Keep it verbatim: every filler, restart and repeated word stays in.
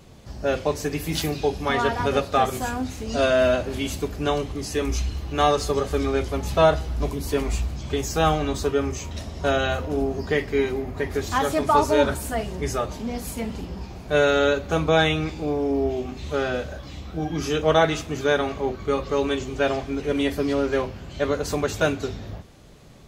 Uh, pode ser difícil um pouco mais claro, de adaptar-nos, uh, visto que não conhecemos nada sobre a família que vamos estar, não conhecemos quem são, não sabemos uh, o, o, que é que, o que é que as pessoas estão a fazer. Há sempre algum receio. Exato. Nesse sentido. Uh, também o, uh, os horários que nos deram, ou pelo, pelo menos me deram, a minha família deu, é, são bastante